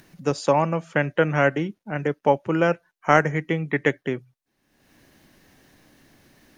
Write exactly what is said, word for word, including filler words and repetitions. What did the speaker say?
the son of Fenton Hardy and a popular hard-hitting detective.